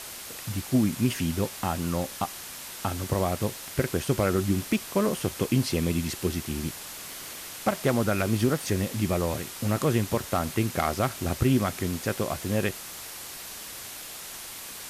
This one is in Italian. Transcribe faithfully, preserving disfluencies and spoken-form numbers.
di cui mi fido hanno, hanno provato. Per questo parlerò di un piccolo sottoinsieme di dispositivi. Partiamo dalla misurazione di valori. Una cosa importante in casa, la prima che ho iniziato a tenere